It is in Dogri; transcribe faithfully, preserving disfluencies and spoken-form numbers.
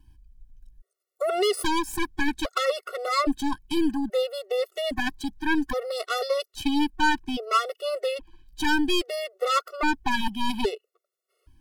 उन्नीस सौ सत्तर च आइक नाम च हिंदू देवी देवतें दा चित्रण करने आले छे भारती मानकें दे चांदी दे द्राखमा पाए गए हे।